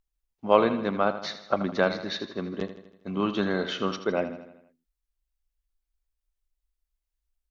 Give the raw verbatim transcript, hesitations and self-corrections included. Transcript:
Volen de maig a mitjans de setembre en dues generacions per any.